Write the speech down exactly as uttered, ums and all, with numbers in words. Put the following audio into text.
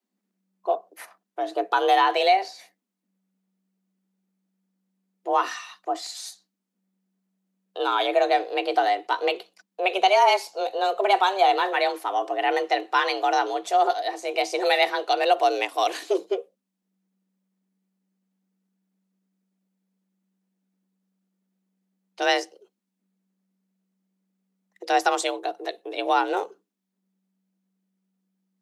Pues es que pan de dátiles... Buah, pues... No, yo creo que me quito del pan. Me, me quitaría... Es, no comería pan y además me haría un favor, porque realmente el pan engorda mucho, así que si no me dejan comerlo, pues mejor. Entonces... Entonces estamos igual, ¿no?